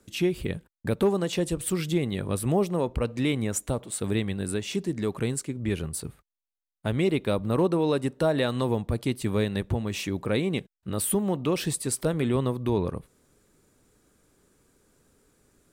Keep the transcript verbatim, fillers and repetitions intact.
Чехия готова начать обсуждение возможного продления статуса временной защиты для украинских беженцев. Америка обнародовала детали о новом пакете военной помощи Украине на сумму до шестисот миллионов долларов.